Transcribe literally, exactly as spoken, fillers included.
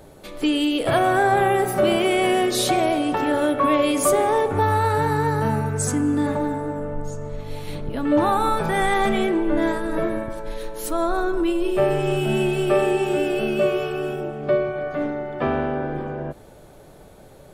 The earth will shake, your grace abounds in us. You're more than enough for me.